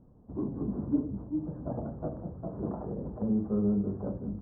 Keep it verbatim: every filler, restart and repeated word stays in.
Any further discussion?